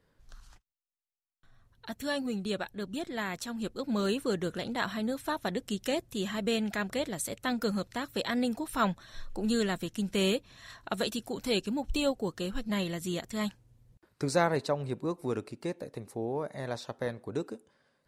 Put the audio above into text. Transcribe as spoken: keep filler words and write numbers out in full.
À, thưa anh Huỳnh Điệp ạ, được biết là trong hiệp ước mới vừa được lãnh đạo hai nước Pháp và Đức ký kết thì hai bên cam kết là sẽ tăng cường hợp tác về an ninh quốc phòng cũng như là về kinh tế. À, vậy thì cụ thể cái mục tiêu của kế hoạch này là gì ạ thưa anh? Thực ra thì trong hiệp ước vừa được ký kết tại thành phố Aix-la-Chapelle của Đức ấy,